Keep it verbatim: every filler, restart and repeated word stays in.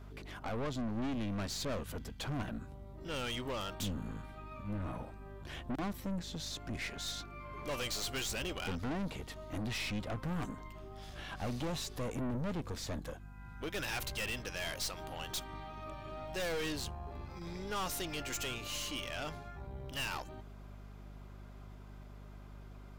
I wasn't really myself at the time. No, you weren't. Mm, no. Nothing suspicious. Nothing suspicious anywhere. The blanket and the sheet are gone. I guess they're in the medical center. We're gonna have to get into there at some point. There is nothing interesting here. Now,